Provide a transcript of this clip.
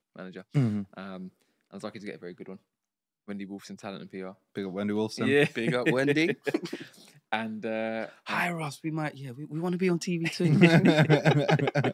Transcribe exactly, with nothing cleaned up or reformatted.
manager. Mm-hmm. Um, I was lucky to get a very good one. Wendy Wolfson, talent and P R. Big up Wendy Wolfson. Yeah. Big up Wendy. And uh, hi Ross, we might, yeah, we, we want to be on T V too.